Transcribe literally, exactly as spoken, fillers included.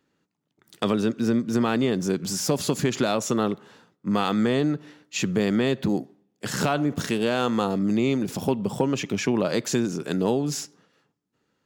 אבל זה, זה, זה מעניין, זה, זה סוף סוף יש לארסנל מאמן שבאמת הוא אחד מבחירי המאמנים, לפחות בכל מה שקשור ל-X's and O's,